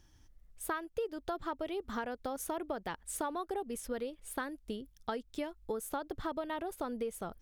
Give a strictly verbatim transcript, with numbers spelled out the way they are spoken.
ଶାନ୍ତିଦୂତ ଭାବରେ ଭାରତ ସର୍ବଦା ସମଗ୍ର ବିଶ୍ୱରେ ଶାନ୍ତି, ଐକ୍ୟ ଓ ସଦ୍‌ଭାବନାର ସନ୍ଦେଶ